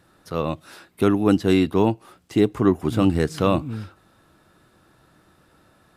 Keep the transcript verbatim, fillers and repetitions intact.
그래서 결국은 저희도 티에프를 구성해서 음, 음, 음.